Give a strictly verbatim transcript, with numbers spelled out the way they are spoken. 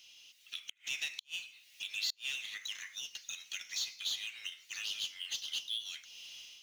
A partir d'aquí, inicia el recorregut amb participació en nombroses mostres col·lectives.